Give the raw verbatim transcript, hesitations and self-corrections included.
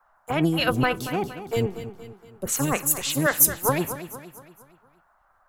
any of my kin. And besides, the sheriff's right.